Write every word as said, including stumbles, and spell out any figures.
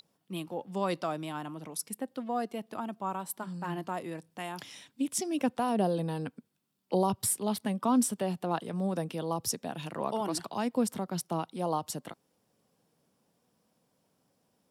niin kuin voi toimia aina, mutta ruskistettu voi tietty aina parasta, mm. vähän tai yrttejä. Vitsi mikä täydellinen laps, lasten kanssa tehtävä ja muutenkin lapsiperheruoka, on. Koska aikuiset rakastaa ja lapset rakastaa.